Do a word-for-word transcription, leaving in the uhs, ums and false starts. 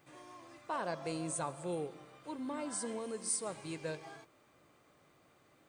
Parabéns, avô, por mais um ano de sua vida.